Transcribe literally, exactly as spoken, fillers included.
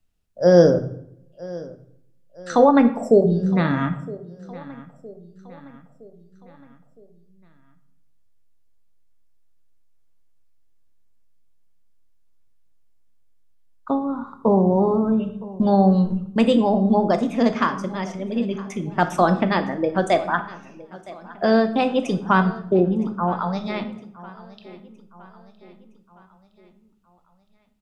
เออเออเออเขาว่ามันคุ้มเขาว่านะมันคุ้มเขาว่ามันคุ้มเขาว่ามันคุ้มเขาว่ามันคุ้มนะก็โอ้ยโอ้งงยไม่ได้งงงงกับที่เธอถามฉันมาฉันยังไม่ได้นึกถึงซับซ้อนขนาดนั้นเลยเข้าใจปะเออแค่คิดถึงความคุ้มเอาเอาง่าย